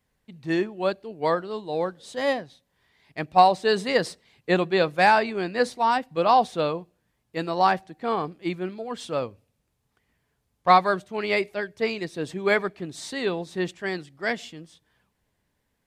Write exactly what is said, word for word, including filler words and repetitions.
You do what the Word of the Lord says. And Paul says this, it'll be of value in this life, but also in the life to come, even more so. Proverbs twenty-eight thirteen, it says, whoever conceals his transgressions